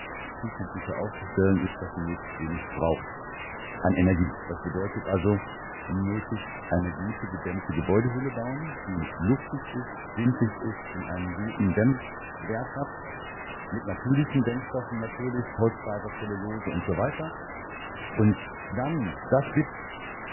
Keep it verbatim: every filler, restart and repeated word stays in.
Zukunft sicher aufzustellen, ist, dass man möglichst wenig braucht an Energie. Das bedeutet also, möglichst eine gute gedämmte Gebäudehülle bauen, die luftig ist, winddig ist, und einen guten Dämmwert hat, mit natürlichen Dämmstoffen natürlich, Holzfaser, Zellulose und so weiter. Und dann, das gibt